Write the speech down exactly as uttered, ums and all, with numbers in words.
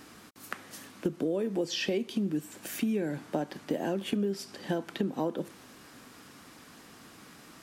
The boy was shaking with fear, but the alchemist helped him out of